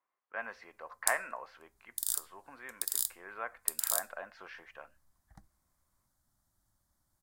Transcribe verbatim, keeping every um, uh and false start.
Wenn es jedoch keinen Ausweg gibt, versuchen Sie mit dem Kehlsack den Feind einzuschüchtern.